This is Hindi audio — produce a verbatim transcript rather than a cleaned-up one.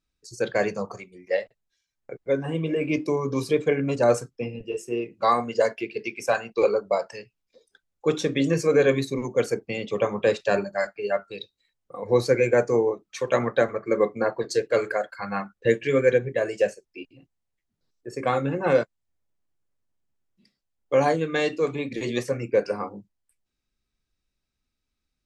सरकारी नौकरी मिल जाए। अगर नहीं मिलेगी तो दूसरे फील्ड में जा सकते हैं, जैसे गांव में जाके खेती किसानी तो अलग बात है। कुछ बिजनेस वगैरह भी शुरू कर सकते हैं, छोटा मोटा स्टॉल लगा के, या फिर हो सकेगा तो छोटा मोटा मतलब अपना कुछ कल कारखाना फैक्ट्री वगैरह भी डाली जा सकती है। जैसे गांव में है ना। पढ़ाई में मैं तो अभी ग्रेजुएशन ही कर रहा हूँ।